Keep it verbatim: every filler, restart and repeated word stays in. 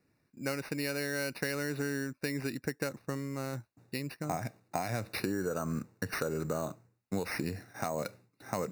notice any other uh, trailers or things that you picked up from uh, Gamescom? I I have two that I'm excited about. We'll see how it how it